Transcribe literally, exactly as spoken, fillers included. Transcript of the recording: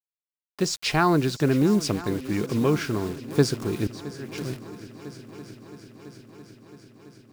This challenge is going to mean something for you emotionally, physically, and spiritually.